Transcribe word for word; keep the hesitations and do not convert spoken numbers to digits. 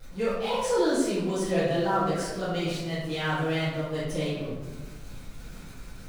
Your Excellency, was heard a loud exclamation at the other end of the table.